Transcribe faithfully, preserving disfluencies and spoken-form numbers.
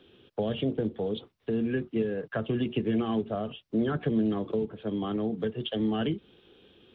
ዋሽንግተን ፖስት ትልቅ የካቶሊክ የዜና አውታር እኛ ከምናውቀው ከሰማነው በተጨማሪ